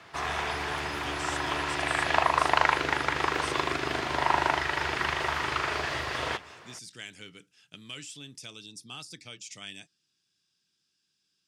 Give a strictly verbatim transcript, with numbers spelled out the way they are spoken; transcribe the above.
This is Grant Herbert, Emotional Intelligence Master Coach Trainer.